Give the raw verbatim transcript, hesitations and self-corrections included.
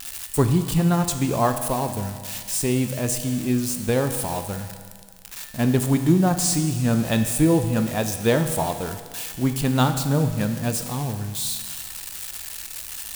For he cannot be our Father, save as he is their Father. And if we do not see him and feel him as their Father, we cannot know him as ours.